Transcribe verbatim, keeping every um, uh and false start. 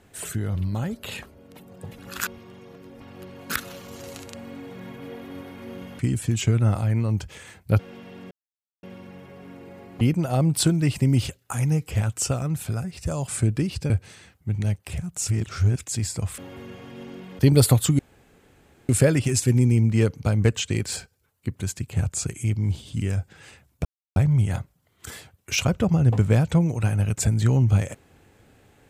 für Mike. Viel, viel schöner ein und jeden Abend zünde ich nämlich eine Kerze an, vielleicht ja auch für dich. Mit einer Kerze hilft sich's doch. Dem das doch zu gefährlich ist, wenn die neben dir beim Bett steht, gibt es die Kerze eben hier bei mir. Schreib doch mal eine Bewertung oder eine Rezension bei